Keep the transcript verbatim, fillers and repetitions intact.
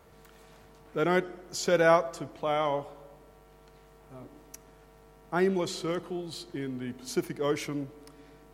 They don't set out to plough uh, aimless circles in the Pacific Ocean